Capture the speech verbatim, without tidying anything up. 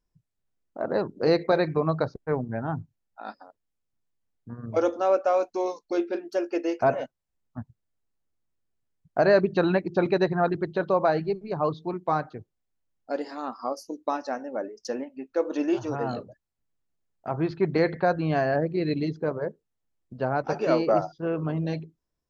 अरे एक पर एक दोनों कसे होंगे ना। हाँ हाँ। हम्म। और अपना बताओ तो, कोई फिल्म चल के देख रहे अरे हैं? अरे अभी चलने की चल के देखने वाली पिक्चर तो अब आएगी भी, हाउसफुल पांच। अरे हाँ, हाउसफुल पांच आने वाली है, चलेंगे। कब रिलीज हो रही है हाँ, भाई? अभी इसकी डेट का नहीं आया है कि रिलीज कब है। जहां आ तक गया कि होगा। इस महीने,